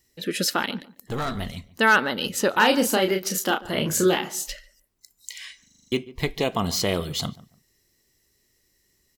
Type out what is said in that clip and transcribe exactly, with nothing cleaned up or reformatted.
which was fine. There aren't many. There aren't many. So I decided to stop playing Celeste. It picked up on a sale or something.